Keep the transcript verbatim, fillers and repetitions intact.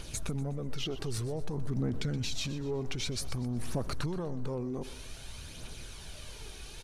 Jest ten moment, że to złoto w grubej części łączy się z tą fakturą dolną.